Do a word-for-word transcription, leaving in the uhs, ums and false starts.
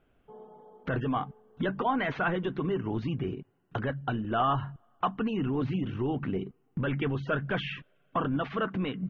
तर्जमा, या कौन ऐसा है जो तुम्हें रोजी दे अगर अल्लाह अपनी रोजी रोक ले, बल्कि वो सरकश और नफरत में